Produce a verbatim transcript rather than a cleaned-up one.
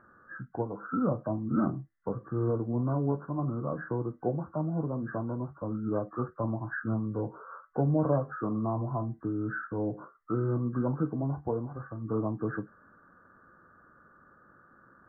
psicología también, porque de alguna u otra manera sobre cómo estamos organizando nuestra vida, qué estamos haciendo, cómo reaccionamos ante eso, eh, digamos que cómo nos podemos defender ante eso.